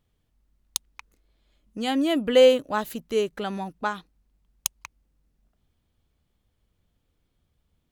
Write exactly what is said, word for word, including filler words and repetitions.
Nyam-nyam blei wa fite kele mo kpa